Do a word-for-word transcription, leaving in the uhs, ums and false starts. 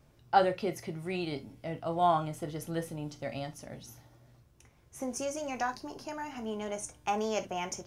other kids could read it along instead of just listening to their answers. Since using your document camera, have you noticed any advantages